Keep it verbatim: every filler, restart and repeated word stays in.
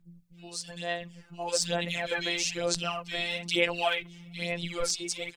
All of a sudden, all of a sudden, M M A shows up in Dana White and U F C take